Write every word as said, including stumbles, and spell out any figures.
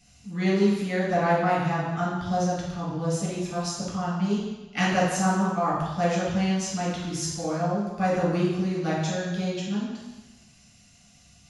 really feared that I might have unpleasant publicity thrust upon me, and that some of our pleasure plans might be spoiled by the weekly lecture engagement.